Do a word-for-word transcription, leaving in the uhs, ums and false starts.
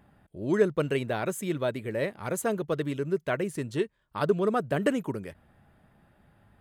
ஊழல் பண்ற இந்த அரசியல்வாதிகள அரசாங்கப் பதவியிலிருந்து தடை செஞ்சு அது மூலமா தண்டனை குடுங்க.